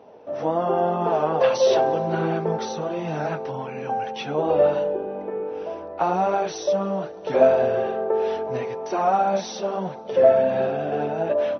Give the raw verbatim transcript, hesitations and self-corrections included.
다시 한번 나의 목소리에 볼륨을 키워 알 수 있게 내게 닿을 수 있게